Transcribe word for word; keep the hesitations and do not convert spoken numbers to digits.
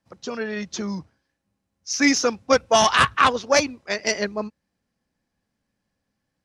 opportunity to see some football. I, I was waiting, and, and my